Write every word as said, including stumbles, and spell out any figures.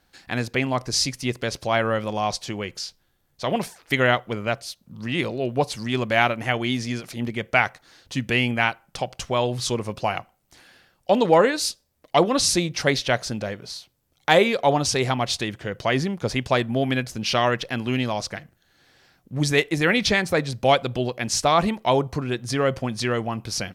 and has been like the sixtieth best player over the last two weeks. So I want to figure out whether that's real or what's real about it and how easy is it for him to get back to being that top twelve sort of a player. On the Warriors, I want to see Trayce Jackson-Davis. A, I want to see how much Steve Kerr plays him because he played more minutes than Šarić and Looney last game. Was there is there any chance they just bite the bullet and start him? I would put it at zero point zero one percent.